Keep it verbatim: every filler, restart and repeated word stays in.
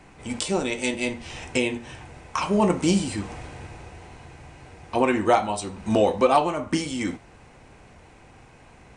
You killing it, and and and I want to be you. I want to be Rap Monster more, but I want to be you.